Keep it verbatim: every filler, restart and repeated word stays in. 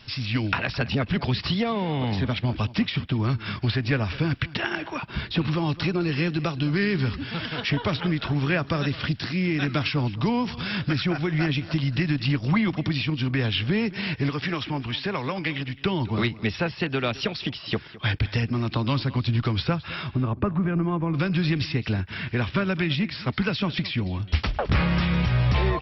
Ah là, ça devient plus croustillant. C'est vachement pratique surtout, hein. On s'est dit à la fin, putain quoi, si on pouvait entrer dans les rêves de Bardewever. Je sais pas ce qu'on y trouverait à part des friteries et des marchands de gaufres, mais si on pouvait lui injecter l'idée de dire oui aux propositions du B H V et le refinancement de Bruxelles, alors là on gagnerait du temps quoi. Oui, mais ça c'est de la science-fiction. Ouais, peut-être, mais en attendant, ça continue comme ça, on n'aura pas de gouvernement avant le vingt-deuxième siècle, hein. Et la fin de la Belgique, ce sera plus de la science-fiction, hein.